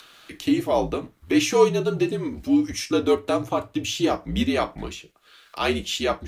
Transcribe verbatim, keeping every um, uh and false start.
Keyif aldım. beşi oynadım dedim bu üç ile dörtten farklı bir şey yap. biri yapmış. Aynı kişi yapmış